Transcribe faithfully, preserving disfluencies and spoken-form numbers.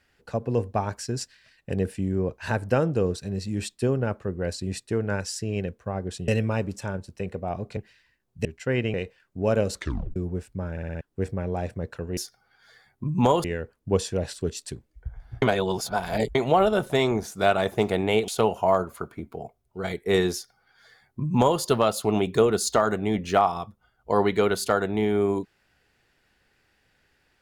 a couple of boxes. And if you have done those and you're still not progressing, you're still not seeing a progress, then it might be time to think about, okay, they're trading. Okay, what else can I do with my with my life, my career? Most here, what should I switch to? My little I mean, one of the things that I think innate so hard for people, right, is most of us when we go to start a new job or we go to start a new